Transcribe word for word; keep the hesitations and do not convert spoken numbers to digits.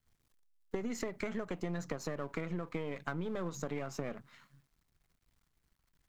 te dice qué es lo que tienes que hacer o qué es lo que a mí me gustaría hacer.